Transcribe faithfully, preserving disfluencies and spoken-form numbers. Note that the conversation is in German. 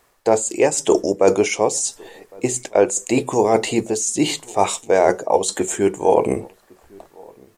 Das erste Obergeschoss ist als dekoratives Sichtfachwerk ausgeführt worden.